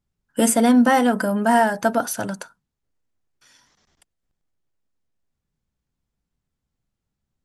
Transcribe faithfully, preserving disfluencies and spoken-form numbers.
ويا سلام بقى لو جنبها طبق سلطة.